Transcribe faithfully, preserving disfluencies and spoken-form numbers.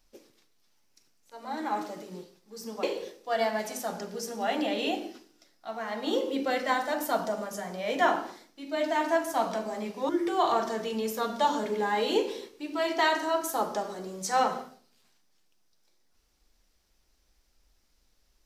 समान अर्थ दिने बुझ्नुभयो पर्यायवाची शब्द बुझ्नुभयो नि है। अब हामी विपरीतार्थक शब्दमा जाने है त। विपरीतार्थक शब्द भनेको उल्टो अर्थ दिने शब्दहरूलाई विपरीतार्थक शब्द भनिन्छ।